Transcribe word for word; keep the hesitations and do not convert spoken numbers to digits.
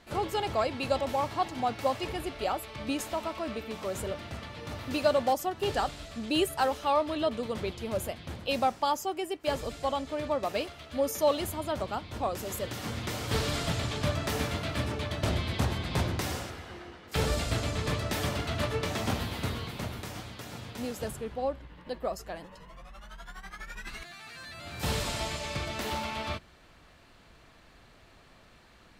কৃষকজনে কয় বিগত বৰ্ষত মই প্ৰতি কেজি পিয়াজ বিশ টকাকৈ বিক্ৰী কৰিছিল বিগত বছৰ কেইটাত বীজ আৰু সাৰৰ মূল্য দুগুণ বৃদ্ধি হৈছে এইবাৰ পাঁচশ কেজি পিয়াজ উৎপাদন কৰিবৰ বাবে মোৰ চল্লিশ হাজাৰ টকা খৰচ হৈছিল news desk report the cross current